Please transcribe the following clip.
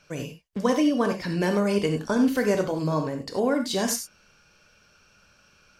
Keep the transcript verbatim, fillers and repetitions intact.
Whether you want to commemorate an unforgettable moment or just